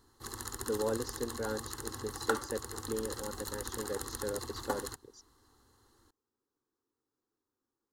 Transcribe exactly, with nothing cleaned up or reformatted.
The Wollaston branch is listed separately on the National Register of Historic Places.